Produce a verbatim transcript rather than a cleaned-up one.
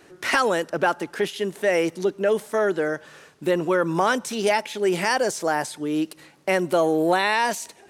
repellent about the Christian faith, look no further than where Monty actually had us last week and the last